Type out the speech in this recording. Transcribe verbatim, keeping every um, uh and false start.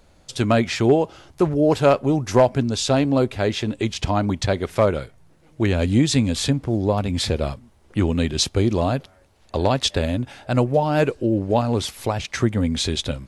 to make sure the water will drop in the same location each time we take a photo. We are using a simple lighting setup. You will need a speed light, a light stand and a wired or wireless flash triggering system.